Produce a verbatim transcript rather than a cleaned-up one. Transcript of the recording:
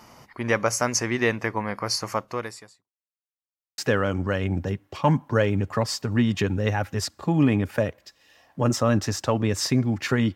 Quindi è abbastanza evidente come questo fattore sia their own rain. They pump rain across the region. They have this cooling effect. One scientist told me a single tree